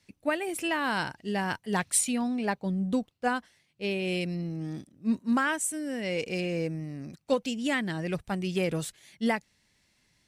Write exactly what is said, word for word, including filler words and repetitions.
¿Cuál es la, la, la acción, la conducta eh, más eh, eh, cotidiana de los pandilleros? La